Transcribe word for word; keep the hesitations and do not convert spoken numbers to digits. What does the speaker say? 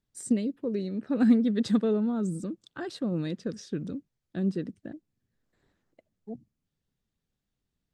Snape olayım falan gibi çabalamazdım. Ayşe olmaya çalışırdım öncelikle.